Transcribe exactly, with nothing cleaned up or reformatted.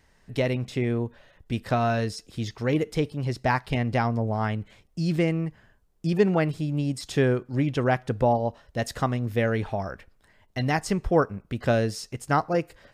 getting to, because he's great at taking his backhand down the line, even, even when he needs to redirect a ball that's coming very hard. And that's important because it's not like